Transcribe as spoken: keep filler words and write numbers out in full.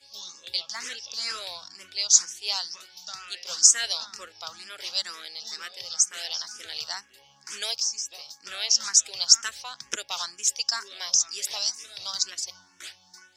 El plan de empleo, de empleo social improvisado por Paulino Rivero en el debate del Estado de la Nacionalidad no existe, no es más que una estafa propagandística más, y esta vez no es la señal.